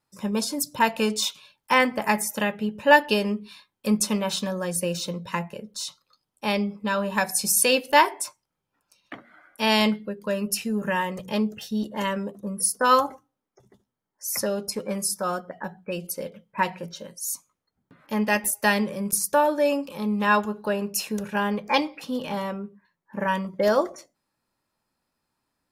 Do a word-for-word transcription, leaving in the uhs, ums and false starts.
permissions package and the Adstrapi plugin internationalization package. And now we have to save that. And we're going to run npm install. So to install the updated packages. And that's done installing. And now we're going to run npm run build.